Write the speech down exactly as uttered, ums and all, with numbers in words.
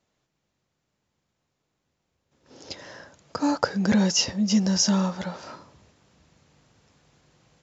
как играть в динозавров